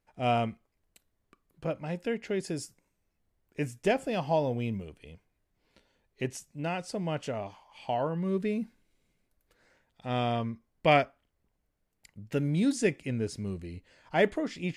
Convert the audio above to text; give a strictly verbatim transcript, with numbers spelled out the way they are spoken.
Um, but my third choice is, it's definitely a Halloween movie. It's not so much a horror movie. Um, but the music in this movie, I approach each